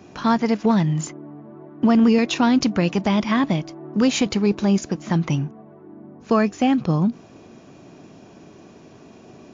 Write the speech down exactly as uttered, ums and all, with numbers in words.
positive ones. When we are trying to break a bad habit, wish it to replace with something. For example,